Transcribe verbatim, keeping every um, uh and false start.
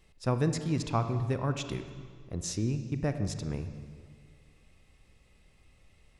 Salvinsky is talking to the Archduke, and see, he beckons to me.